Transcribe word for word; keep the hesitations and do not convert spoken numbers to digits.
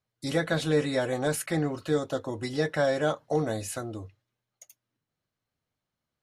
Irakasleriaren azken urteotako bilakaera ona izan du.